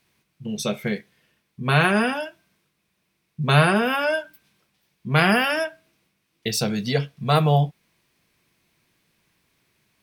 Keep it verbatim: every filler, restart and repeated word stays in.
Donc ça fait ma, ma, ma, et ça veut dire maman.